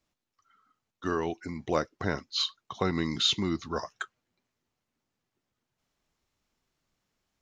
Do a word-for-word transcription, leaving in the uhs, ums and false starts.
Girl in black pants climbing smooth rock.